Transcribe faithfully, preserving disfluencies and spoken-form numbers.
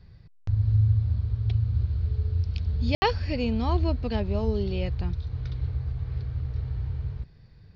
я хреново провел лето